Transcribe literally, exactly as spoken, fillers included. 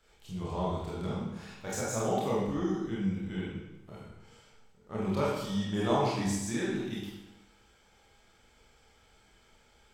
qui nous rendent autonomes. Ça, ça montre un peu une, une, un, un auteur qui mélange les styles et qui